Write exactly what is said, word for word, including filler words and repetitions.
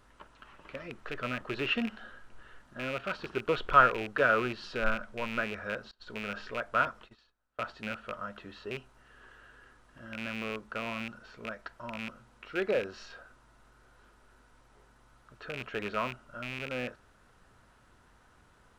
Okay, click on acquisition. Now the fastest the bus pirate will go is uh, one megahertz, so we're going to select that, which is fast enough for I two C. And then we'll go on select on triggers. We'll turn the triggers on, and we're going to